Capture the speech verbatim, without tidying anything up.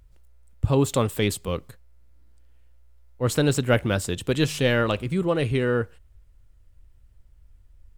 post on Facebook or send us a direct message, but just share, like, if you would want to hear